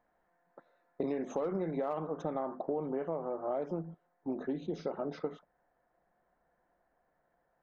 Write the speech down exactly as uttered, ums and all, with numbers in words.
In den folgenden Jahren unternahm Kohn mehrere Reisen, um griechische Handschriften